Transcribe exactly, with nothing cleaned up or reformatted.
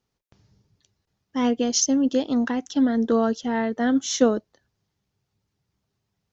برگشته می‌گه اینقد که من دعا کردم شد.